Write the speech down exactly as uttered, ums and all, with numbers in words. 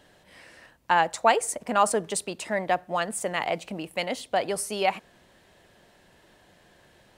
uh, twice. It can also just be turned up once and that edge can be finished, but you'll see a